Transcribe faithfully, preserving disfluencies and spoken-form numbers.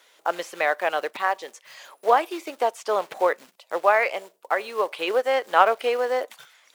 uh, Miss America and other pageants. Why do you think that's still important? Or why? And are you okay with it? Not okay with it?